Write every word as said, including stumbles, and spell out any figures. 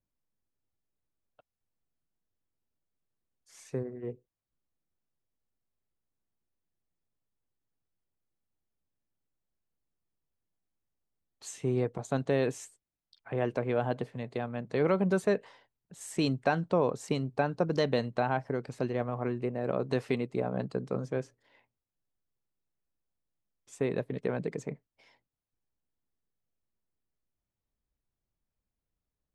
Sí, sí, es bastante, es- hay altas y bajas definitivamente. Yo creo que entonces, sin tanto, sin tantas desventajas, creo que saldría mejor el dinero, definitivamente. Entonces, sí, definitivamente que sí.